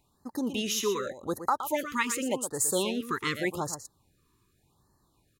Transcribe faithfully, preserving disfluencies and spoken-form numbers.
You can be sure with upfront pricing that's the same for every customer.